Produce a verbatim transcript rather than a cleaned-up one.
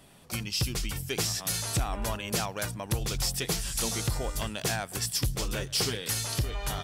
and it should be fixed. uh-huh. Time running out as my Rolex tick. Don't get caught on the Ave, it's too electric.